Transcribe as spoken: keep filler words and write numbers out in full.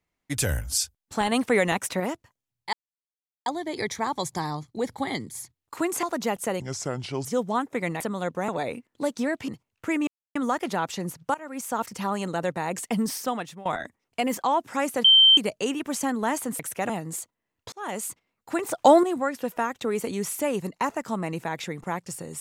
Returns. Planning for your next trip? Elevate your travel style with Quince. Quince has the jet-setting essentials you'll want for your next similar brand way, like European premium luggage options, buttery soft Italian leather bags, and so much more. And is all priced at fifty to eighty percent less than six ends. Plus, Quince only works with factories that use safe and ethical manufacturing practices.